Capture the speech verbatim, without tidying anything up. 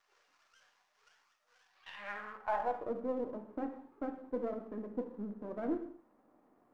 I have a, a fresh, fresh spaghetti in the kitchen for them.